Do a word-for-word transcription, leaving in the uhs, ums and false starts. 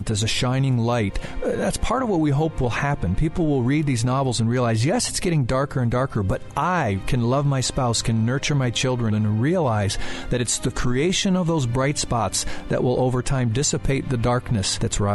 as a shining light. That's part of what we hope will happen. People will read these novels and realize, yes, it's getting darker and darker, but I can love my spouse, can nurture my children, and realize that it's the creation of those bright spots that will over time dissipate the darkness that's rising.